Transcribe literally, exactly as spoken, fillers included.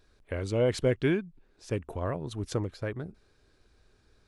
"As I expected," said Quarles with some excitement.